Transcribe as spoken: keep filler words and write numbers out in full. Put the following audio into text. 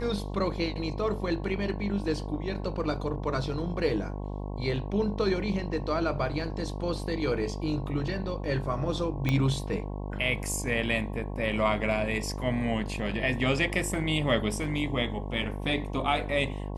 virus progenitor fue el primer virus descubierto por la corporación Umbrella y el punto de origen de todas las variantes posteriores, incluyendo el famoso virus T. Excelente, te lo agradezco mucho. Yo, yo sé que este es mi juego, este es mi juego, perfecto. Ay, eh,